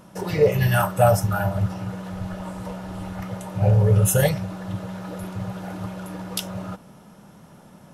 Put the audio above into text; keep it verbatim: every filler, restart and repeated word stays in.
We get in and out Thousand Island. Over the thing.